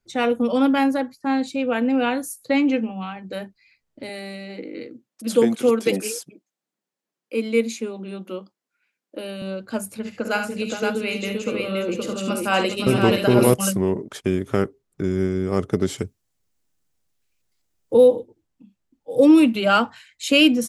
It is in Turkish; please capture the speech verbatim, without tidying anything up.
Sherlock Holmes. Ona benzer bir tane şey var. Ne vardı? Stranger mı vardı? Ee, bir doktor da elleri şey oluyordu. Ee, kaz, trafik kazası geçiyordu ve elleri çok e, çalışmaz hale geliyordu. Doktor Daha sonra Watson o şey arkadaşı. o o muydu ya? Şeydi